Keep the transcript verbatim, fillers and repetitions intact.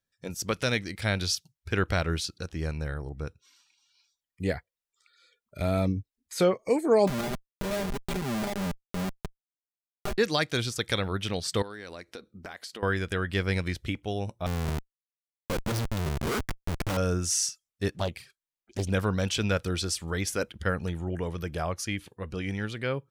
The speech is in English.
And but then it, it kind of just pitter patters at the end there a little bit. Yeah. Um. So overall, I did like that it's just like kind of original story. I like the backstory that they were giving of these people. Um, but this because it like is never mentioned that there's this race that apparently ruled over the galaxy a billion years ago.